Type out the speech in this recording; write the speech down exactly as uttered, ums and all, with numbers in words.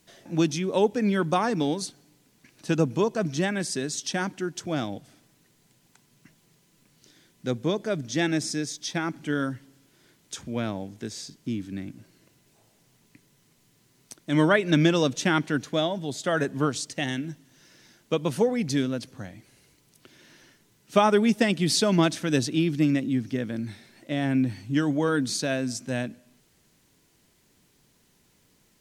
Would you open your Bibles to the book of Genesis, chapter twelve? The book of Genesis, chapter twelve, this evening. And we're right in the middle of chapter twelve. We'll start at verse ten. But before we do, let's pray. Father, we thank you so much for this evening that you've given. And your word says that